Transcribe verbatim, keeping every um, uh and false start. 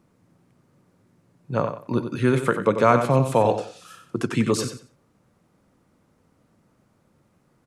No, hear the phrase, but God found fault with the people.